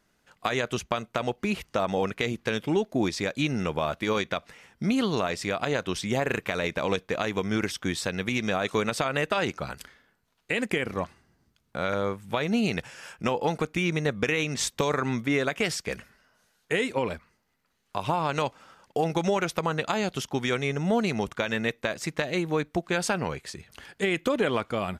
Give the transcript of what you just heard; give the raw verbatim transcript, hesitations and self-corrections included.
Ajatuspanttaamo Pihtaamo on kehittänyt lukuisia innovaatioita. Millaisia ajatusjärkäleitä olette aivomyrskyissänne viime aikoina saaneet aikaan? En kerro. Öö, vai niin? No onko tiiminne brainstorm vielä kesken? Ei ole. Ahaa, no onko muodostamanne ajatuskuvio niin monimutkainen, että sitä ei voi pukea sanoiksi? Ei todellakaan.